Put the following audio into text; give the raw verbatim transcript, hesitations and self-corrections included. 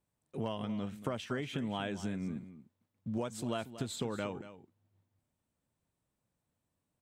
Well, and the frustration lies in what's left to sort out.